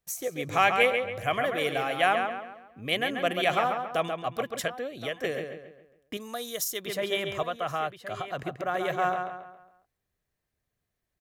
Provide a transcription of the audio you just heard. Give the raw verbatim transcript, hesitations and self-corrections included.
अस्य विभागे भ्रमणवेलायां मेनन्वर्यः तम् अपृच्छत् यत् तिम्मय्यस्य विषये भवतः कः अभिप्रायः?